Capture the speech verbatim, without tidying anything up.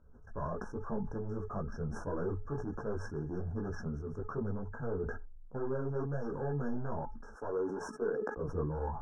Sparks, the promptings of conscience follow pretty closely the inhibitions of the criminal code, although they may or may not follow the spirit of the law.